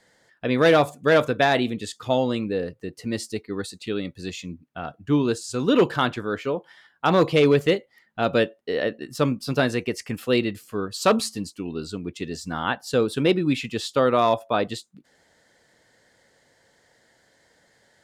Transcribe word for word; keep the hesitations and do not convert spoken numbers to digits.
I mean, right off right off the bat, even just calling the the Thomistic Aristotelian position uh, dualist is a little controversial. I'm okay with it, uh, but uh, some sometimes it gets conflated for substance dualism, which it is not. So so maybe we should just start off by just